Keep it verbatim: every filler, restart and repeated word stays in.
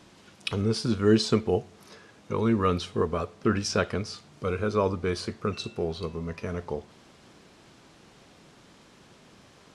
And this is very simple. It only runs for about thirty seconds, but it has all the basic principles of a mechanical